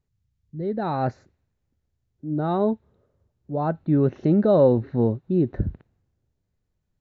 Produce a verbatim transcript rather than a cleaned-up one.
Let us know what you think of it.